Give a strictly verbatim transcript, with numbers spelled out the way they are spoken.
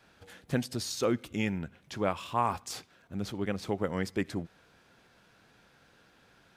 tends to soak in to our heart. And that's what we're going to talk about when we speak to